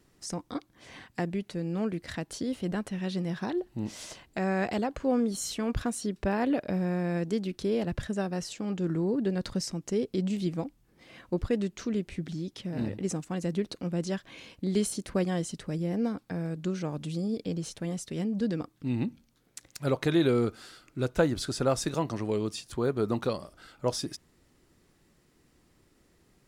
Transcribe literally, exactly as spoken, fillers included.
cent un, à but non lucratif et d'intérêt général. Mmh. Euh, elle a pour mission principale euh, d'éduquer à la préservation de l'eau, de notre santé et du vivant auprès de tous les publics, euh, mmh. les enfants, les adultes, on va dire les citoyens et citoyennes euh, d'aujourd'hui et les citoyens et citoyennes de demain. Mmh. Alors, quelle est le, la taille ? Parce que ça a l'air assez grand quand je vois votre site web. Donc, alors c'est